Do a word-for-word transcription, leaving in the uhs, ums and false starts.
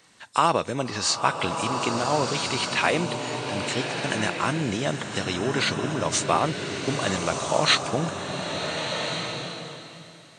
Aber wenn man dieses Wackeln eben genau richtig timet, dann kriegt man eine annähernd periodische Umlaufbahn um einen Lagrange-Punkt,